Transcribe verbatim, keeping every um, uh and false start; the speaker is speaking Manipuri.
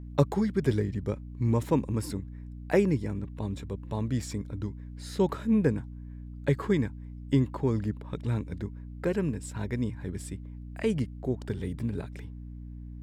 ꯑꯀꯣꯏꯕꯗ ꯂꯩꯔꯤꯕ ꯃꯐꯝ ꯑꯃꯁꯨꯡ ꯑꯩꯅ ꯌꯥꯝꯅ ꯄꯥꯝꯖꯕ ꯄꯥꯝꯕꯤꯁꯤꯡ ꯑꯗꯨ ꯁꯣꯛꯍꯟꯗꯅ ꯑꯩꯈꯣꯏꯅ ꯏꯪꯈꯣꯜꯒꯤ ꯐꯛꯂꯥꯡ ꯑꯗꯨ ꯀꯔꯝꯅ ꯁꯥꯒꯅꯤ ꯍꯥꯏꯕꯁꯤ ꯑꯩꯒꯤ ꯀꯣꯛꯇ ꯂꯩꯗꯨꯅ ꯂꯥꯛꯂꯤ꯫